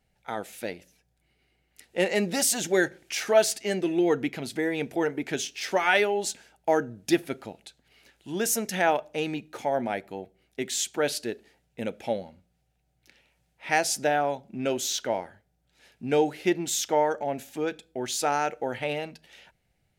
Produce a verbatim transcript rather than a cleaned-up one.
our faith. And, and this is where trust in the Lord becomes very important, because trials are difficult. Listen to how Amy Carmichael expressed it in a poem. Hast thou no scar, no hidden scar on foot or side or hand?